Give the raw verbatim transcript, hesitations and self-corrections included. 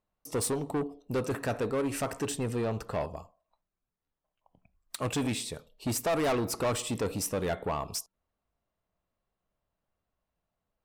w stosunku do tych kategorii faktycznie wyjątkowa. Oczywiście, historia ludzkości to historia kłamstw.